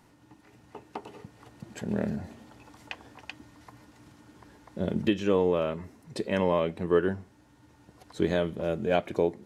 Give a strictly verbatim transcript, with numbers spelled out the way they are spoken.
Turn around. Uh, digital uh, to analog converter. So we have uh, the optical